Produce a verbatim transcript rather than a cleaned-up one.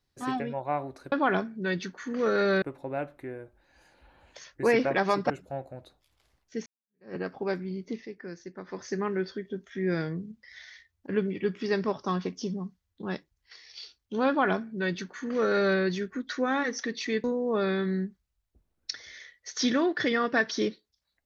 C'est Ah oui. tellement rare ou très Bah, voilà, bah, du coup, heu peu probable que que c'est ouais, pas un truc l'avanta que je prends en compte. c'est ç heu, la probabilité fait que c'est pas forcément le truc le plus, hem, le mieux le plus important, effectivement. Ouais. Ouais, voilà. Bah, du coup, heu, du coup, toi, est-ce que tu es plutôt, hem, stylo ou crayon à papier?